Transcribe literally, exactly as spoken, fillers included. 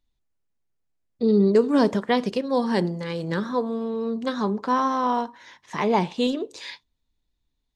Ừ, đúng rồi, thật ra thì cái mô hình này nó không nó không có phải là hiếm.